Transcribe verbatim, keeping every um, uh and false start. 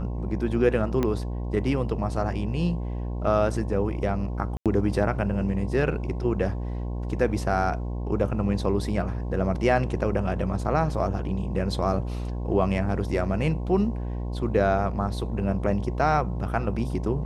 Begitu juga dengan Tulus. Jadi untuk masalah ini uh, sejauh yang aku udah bicarakan dengan manajer itu udah kita bisa udah kenemuin solusinya lah. Dalam artian kita udah nggak ada masalah soal hal ini, dan soal uang yang harus diamanin pun sudah masuk dengan plan kita, bahkan lebih gitu.